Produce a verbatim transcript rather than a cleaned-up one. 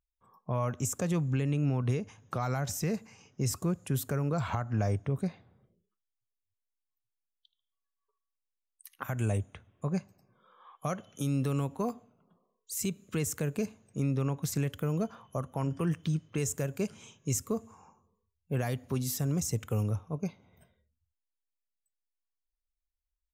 और इसका जो ब्लेंडिंग मोड है कलर से इसको चूज़ करूँगा hard light. Okay, hard light. Okay, और इन दोनों को शिफ्ट प्रेस करके इन दोनों को सिलेक्ट करूँगा और कंट्रोल टी प्रेस करके इसको राइट पोजीशन में सेट करूँगा। ओके,